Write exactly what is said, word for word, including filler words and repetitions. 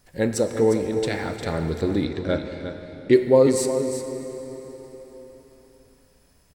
ends up going into halftime with the lead. Uh, it was